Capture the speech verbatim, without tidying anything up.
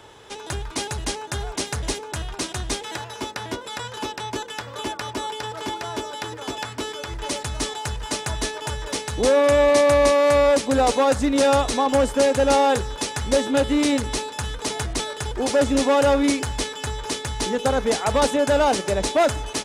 وقلابات جنيا ماموستا دلال نجمدين وبجنو بالاوي يطرفي عباسي دلال قالك فاز